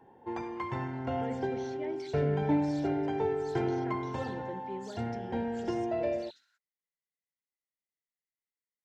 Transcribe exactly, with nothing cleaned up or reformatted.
Roedd gwylliaid lluniau Students a Lladron oedd yn byw ar dir cysgu.